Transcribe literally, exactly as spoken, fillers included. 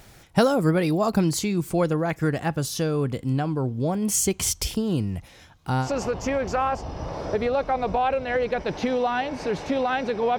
Hello everybody, welcome to For the Record episode number one sixteen. Uh, this is the two exhaust. If you look on the bottom there, you got the two lines. There's two lines that go up